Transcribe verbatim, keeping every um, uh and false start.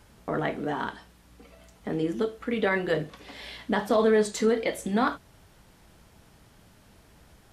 or like that. And these look pretty darn good. That's all there is to it. It's not